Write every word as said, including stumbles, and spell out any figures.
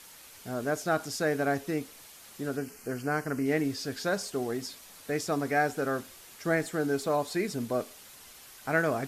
Uh, that's not to say that I think, you know, that there's not going to be any success stories based on the guys that are transferring this offseason, but I don't know. I,